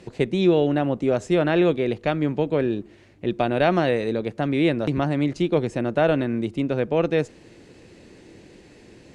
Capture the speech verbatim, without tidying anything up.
objetivo, una motivación, algo que les cambie un poco el, el panorama de, de lo que están viviendo. Hay más de mil chicos que se anotaron en distintos deportes.